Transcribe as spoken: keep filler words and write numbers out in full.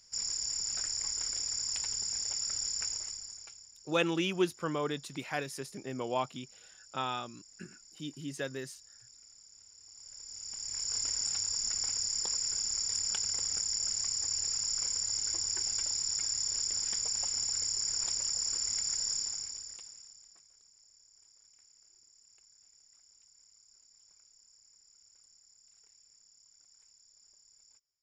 When Lee was promoted to the head assistant in Milwaukee, um, he, he said this.